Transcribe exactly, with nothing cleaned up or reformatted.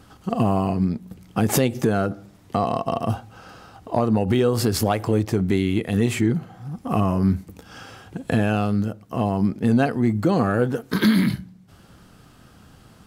Um, I think that uh, automobiles is likely to be an issue. Um, and um, in that regard,